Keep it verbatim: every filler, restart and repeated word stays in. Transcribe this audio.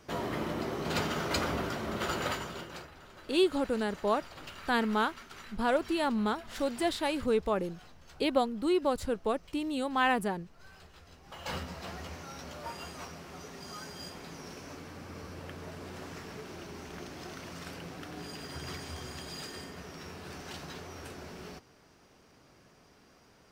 এই ঘটনার পর তাঁর মা ভারতিয়াম্মা শয্যাশায়ী হয়ে পড়েন এবং দুই বছর পর তিনিও মারা যান।